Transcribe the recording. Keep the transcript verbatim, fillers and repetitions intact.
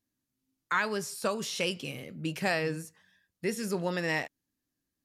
I was so shaken because this is a woman that